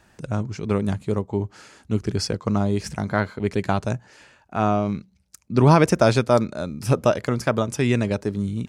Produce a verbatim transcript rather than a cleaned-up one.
teda už od nějakého roku, do kterého si jako na jejich stránkách vyklikáte. Um, druhá věc je ta, že ta, ta, ta ekonomická bilance je negativní